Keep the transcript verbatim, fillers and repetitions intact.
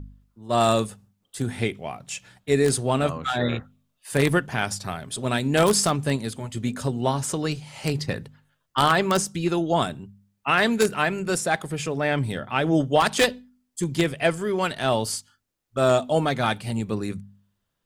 love to hate watch. It is one of oh, my sure. favorite pastimes. When I know something is going to be colossally hated, I must be the one. I'm the I'm the sacrificial lamb here. I will watch it to give everyone else the, oh my God, can you believe